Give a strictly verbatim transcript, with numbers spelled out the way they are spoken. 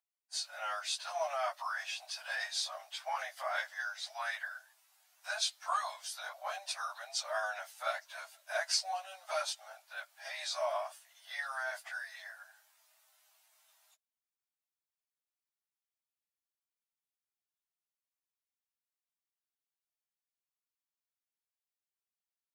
and are still in operation today some twenty-five years later. This proves that wind turbines are an effective, excellent investment that pays off year after year.